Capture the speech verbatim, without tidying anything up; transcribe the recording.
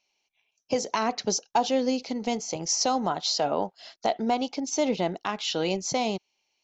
His act was utterly convincing, so much so that many considered him actually insane.